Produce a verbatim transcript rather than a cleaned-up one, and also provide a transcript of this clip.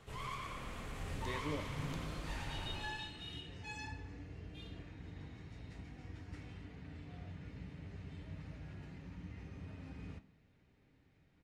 देख लो